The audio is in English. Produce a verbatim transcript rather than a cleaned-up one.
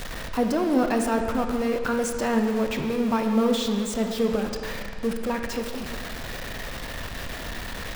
I don't know as I properly understand what you mean by emotion, said Hubert, reflectively.